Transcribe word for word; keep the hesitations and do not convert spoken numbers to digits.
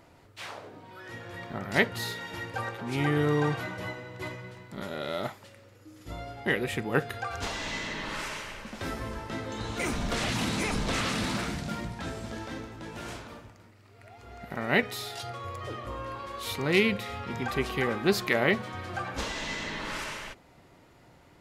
Alright. Can you... Uh... Here, this should work. Alright. Slade, you can take care of this guy.